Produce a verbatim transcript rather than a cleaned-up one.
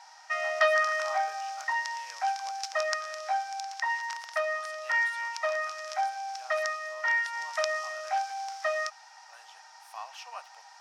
Falšovať pod